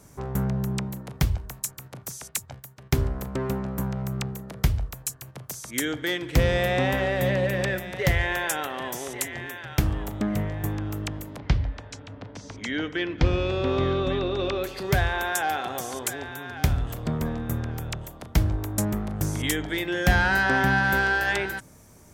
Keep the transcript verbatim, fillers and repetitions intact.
You've been kept down. You've been pushed around. You've been lied.